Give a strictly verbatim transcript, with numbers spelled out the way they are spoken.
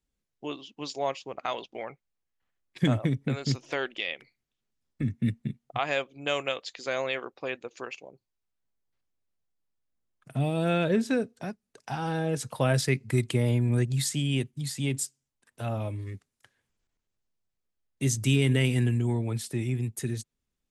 was was launched when I was born, um, and it's the third game. I have no notes because I only ever played the first one. Uh, is it? Uh, uh, it's a classic, good game. Like you see it, you see its um its D N A in the newer ones too. Even to this.